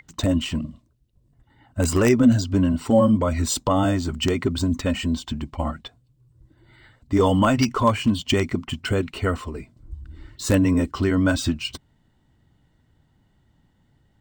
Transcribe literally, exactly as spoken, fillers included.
tension, as Laban has been informed by his spies of Jacob's intentions to depart. The Almighty cautions Jacob to tread carefully, sending a clear message.